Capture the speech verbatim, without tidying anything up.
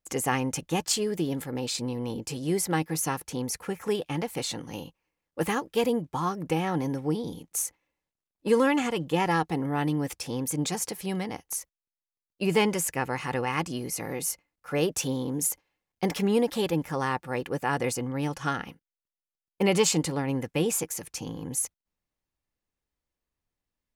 designed to get you the information you need to use Microsoft Teams quickly and efficiently without getting bogged down in the weeds. You learn how to get up and running with Teams in just a few minutes. You then discover how to add users, create teams, and communicate and collaborate with others in real time. In addition to learning the basics of Teams,